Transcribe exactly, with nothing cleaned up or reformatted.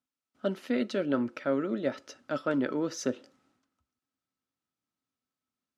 An féidir liom comhghriúlacht a dhuine uasail.